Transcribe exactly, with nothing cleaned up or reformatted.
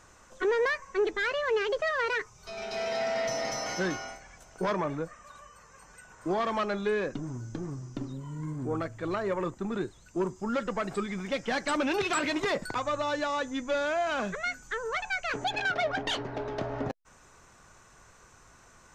அம்மா அங்க பாரு உன்னை அடிக்க வரான். ஏய் ஓரமா நில்லு, ஓரமா நில்லு. உனக்கெல்லாம் எவ்வளவு திமிரு, ஒரு புல்லட்டு பாட்டி சொல்லிக்கிட்டு இருக்கேன் கேட்காம நின்னுக்கிட்டா இருக்க நீ. அவதாயா இவ